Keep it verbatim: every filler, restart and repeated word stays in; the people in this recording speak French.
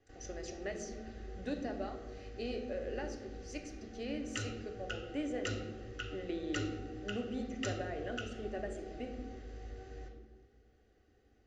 consommation massive de tabac. Et euh, là, ce que vous expliquez, c'est que pendant des années, les lobbies du tabac et l'industrie du tabac s'est coupée